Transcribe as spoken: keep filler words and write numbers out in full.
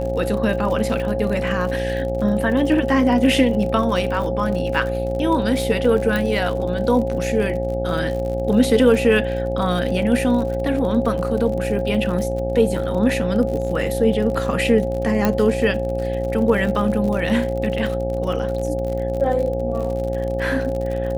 我就会把我的小抄丢给他，嗯，反正就是大家就是你帮我一把，我帮你一把。因为我们学这个专业，我们都不是，呃，我们学这个是呃研究生，但是我们本科都不是编程背景的，我们什么都不会，所以这个考试大家都是中国人帮中国人，就这样过了。专业吗？